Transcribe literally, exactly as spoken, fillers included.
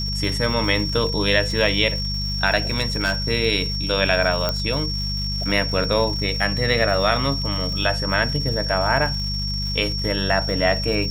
si ese momento hubiera sido ayer. Ahora que mencionaste lo de la graduación, me acuerdo que antes de graduarnos, como la semana antes que se acabara, este, la pelea que,